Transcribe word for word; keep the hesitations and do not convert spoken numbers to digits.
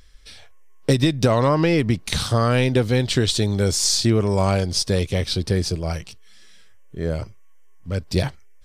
It did dawn on me. It'd be kind of interesting to see what a lion steak actually tasted like. Yeah. But yeah.